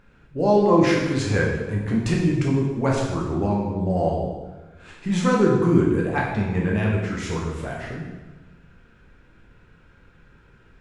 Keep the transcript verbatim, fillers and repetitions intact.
Waldo shook his head and continued to look westward along the mall. He's rather good at acting in an amateur sort of fashion.